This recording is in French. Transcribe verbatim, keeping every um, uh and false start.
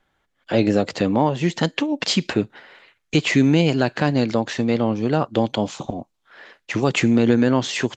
Exactement, juste un tout petit peu. Et tu mets la cannelle, donc ce mélange-là, dans ton front. Tu vois, tu mets le mélange sur